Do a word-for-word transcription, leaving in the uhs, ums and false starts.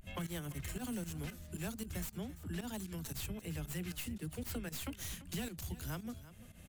en lien avec leur logement, leur déplacement, leur alimentation et leurs habitudes de consommation via le programme